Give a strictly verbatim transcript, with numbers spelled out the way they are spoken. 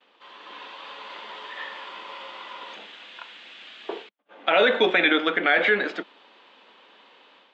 Another cool thing to do with liquid nitrogen is to